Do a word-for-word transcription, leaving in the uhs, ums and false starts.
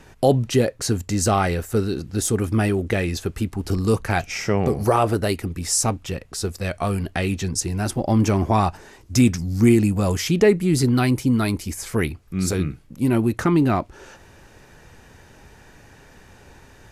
objects of desire for the, the sort of male gaze for people to look at, sure. but rather they can be subjects of their own agency. And that's what Om Jong-hwa did really well. She debuts in nineteen ninety-three. Mm-hmm. So, you know, we're coming up